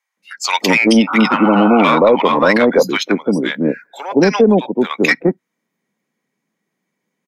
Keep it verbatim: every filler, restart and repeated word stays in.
その献金的なものをもらうかもらえないか別としてもですね、この手のことっていうのは結